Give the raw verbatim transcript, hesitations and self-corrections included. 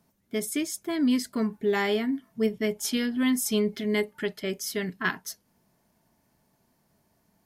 The system is compliant with the Children's Internet Protection Act.